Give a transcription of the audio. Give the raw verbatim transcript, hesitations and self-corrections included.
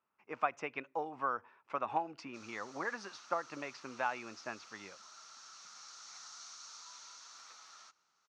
if I take an over for the home team here? Where does it start to make some value and sense for you?